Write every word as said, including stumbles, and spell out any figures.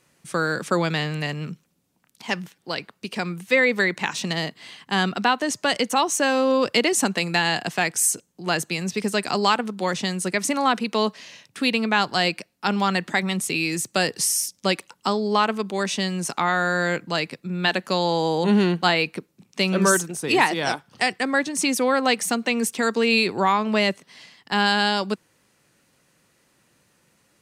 for for women and have like become very, very passionate um, about this. But it's also, it is something that affects lesbians because like a lot of abortions, like I've seen a lot of people tweeting about like unwanted pregnancies, but like a lot of abortions are like medical, mm-hmm. like things. Emergencies. Yeah. yeah. Uh, emergencies or like something's terribly wrong with, uh, with